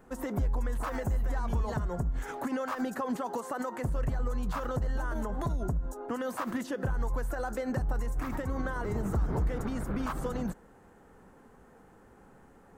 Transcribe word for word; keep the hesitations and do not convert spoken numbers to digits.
Queste vie come il seme del diavolo Milano. Qui non è mica un gioco, sanno che sto real ogni giorno dell'anno. Non è un semplice brano, questa è la vendetta descritta in un album. Ok, bis bis, sono in